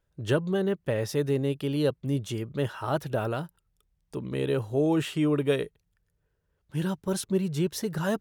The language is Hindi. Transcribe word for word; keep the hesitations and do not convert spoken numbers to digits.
जब मैंने पैसे देने के लिए अपनी जेब में हाथ डाला तो मेरे होश ही उड़ गए। मेरा पर्स मेरी जेब से गायब था!